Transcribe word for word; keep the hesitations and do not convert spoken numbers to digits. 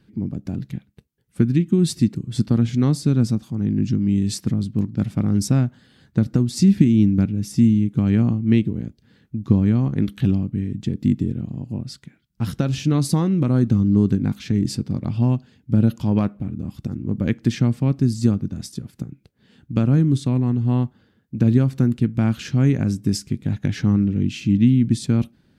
مبدل کرد. فدریکو استیتو، ستاره‌شناس رصدخانه نجومی استراسبورگ در فرانسه، در توصیف این بررسی گایا میگوید گایا انقلاب جدیدی را آغاز کرد. اخترشناسان برای دانلود نقشه ستاره ها به رقابت پرداختند و به اکتشافات زیاد دست یافتند. برای مثال آنها دریافتند که بخش‌هایی از دیسک کهکشان رای شیری بسیار